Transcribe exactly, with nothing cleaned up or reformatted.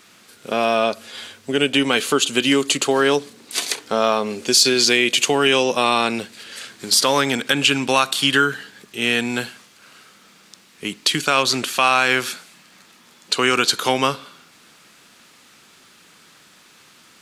Uh, I'm going to do my first video tutorial. Um, this is a tutorial on installing an engine block heater in a two thousand five Toyota Tacoma.